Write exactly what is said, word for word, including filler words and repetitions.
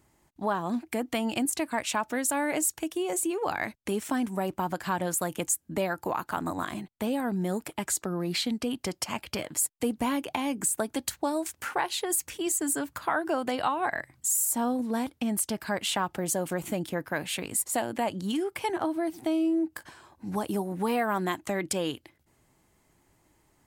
Well, good thing Instacart shoppers are as picky as you are. They find ripe avocados like it's their guac on the line. They are milk expiration date detectives. They bag eggs like the twelve precious pieces of cargo they are. So let Instacart shoppers overthink your groceries so that you can overthink what you'll wear on that third date.